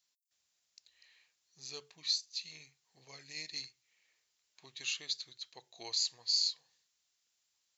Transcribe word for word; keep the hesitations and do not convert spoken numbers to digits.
запусти валерий путешествует по космосу